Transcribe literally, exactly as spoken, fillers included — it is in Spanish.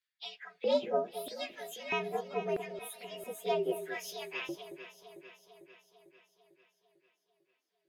El complejo sigue funcionando como el domicilio social de Scotiabank.